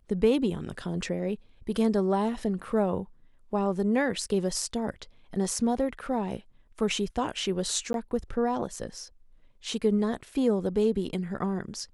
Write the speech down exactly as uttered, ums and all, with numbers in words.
The baby, on the contrary, began to laugh and crow, while the nurse gave a start and a smothered cry, for she thought she was struck with paralysis. She could not feel the baby in her arms.